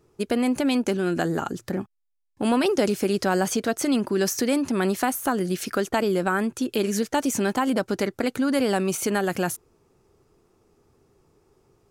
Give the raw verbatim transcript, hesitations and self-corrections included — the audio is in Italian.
dipendentemente l'uno dall'altro. Un momento è riferito alla situazione in cui lo studente manifesta le difficoltà rilevanti e i risultati sono tali da poter precludere l'ammissione alla classe.